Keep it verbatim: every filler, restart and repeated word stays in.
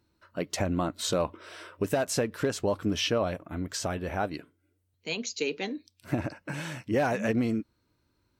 like ten months. So with that said, Chris, welcome to the show. I, I'm excited to have you. Thanks, Japin. Yeah, I mean,